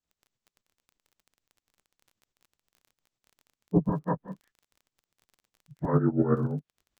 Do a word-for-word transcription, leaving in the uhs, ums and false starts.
Ay, bueno.